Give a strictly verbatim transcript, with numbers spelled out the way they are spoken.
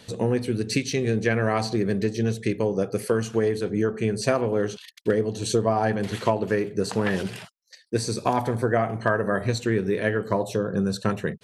It's only through the teaching and generosity of indigenous people that the first waves of European settlers were able to survive and to cultivate this land. This is often forgotten part of our history of the agriculture in this country.